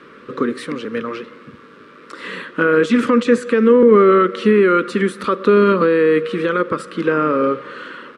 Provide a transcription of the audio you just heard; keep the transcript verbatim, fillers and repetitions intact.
collection, j'ai mélangé. Euh, Gilles Francescano, euh, qui est euh, illustrateur et qui vient là parce qu'il a... Euh,